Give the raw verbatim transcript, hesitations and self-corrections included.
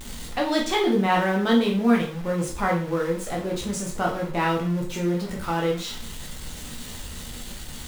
"I will attend to the matter on Monday morning," were his parting words, at which Missus Butler bowed and withdrew into the cottage.